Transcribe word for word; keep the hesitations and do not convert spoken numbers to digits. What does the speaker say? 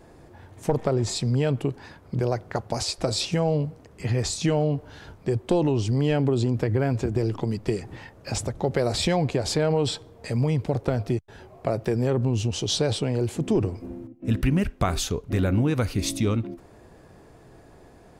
fortalecimento da capacitação e gestão de todos os membros integrantes do comitê. Esta cooperação que hacemos é muito importante para termos um sucesso no futuro. O primeiro passo da nova gestão